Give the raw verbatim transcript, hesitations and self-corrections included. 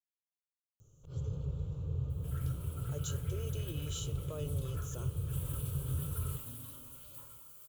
а четыре ищет больница.